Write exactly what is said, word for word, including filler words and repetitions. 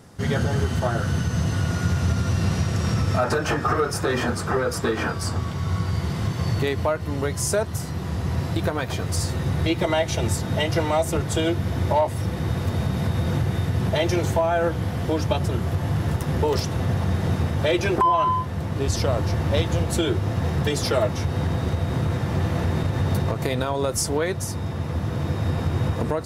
We get one good fire. Attention crew at stations, crew at stations. Okay, parking brake set. E CAM actions. E CAM actions. Engine master two off. Engine fire push button pushed. Agent one discharge. Agent two discharge. Okay, now let's wait.